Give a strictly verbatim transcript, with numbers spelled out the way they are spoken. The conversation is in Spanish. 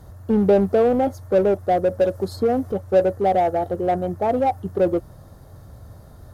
Inventó una espoleta de percusión que fue declarada reglamentaria y proyectada.